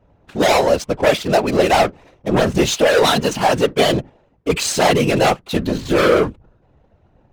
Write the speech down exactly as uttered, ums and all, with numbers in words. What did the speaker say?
flawless, the question that we laid out in Wednesday's Storylines is, has it been exciting enough to deserve